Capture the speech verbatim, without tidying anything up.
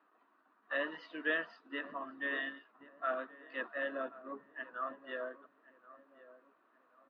As students, they founded a a cappella group and now they are